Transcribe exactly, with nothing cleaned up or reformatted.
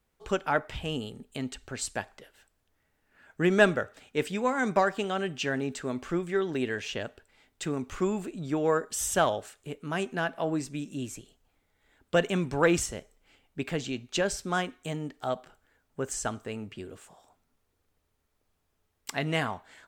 put our pain into perspective. Remember, if you are embarking on a journey to improve your leadership, to improve yourself, it might not always be easy, but embrace it because you just might end up with something beautiful. And now,